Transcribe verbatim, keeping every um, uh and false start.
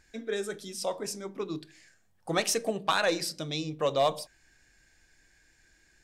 empresa aqui só com esse meu produto. Como é que você compara isso também em ProDops?